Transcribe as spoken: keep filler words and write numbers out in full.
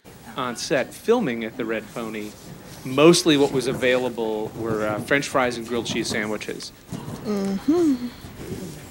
On set, filming at the Red Pony, mostly what was available were uh, French fries and grilled cheese sandwiches. Mm-hmm.